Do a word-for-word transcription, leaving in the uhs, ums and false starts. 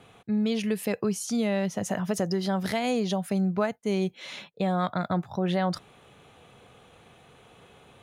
mais je le fais aussi, euh, ça, ça, en fait, ça devient vrai et j'en fais une boîte et, et un, un, un projet entre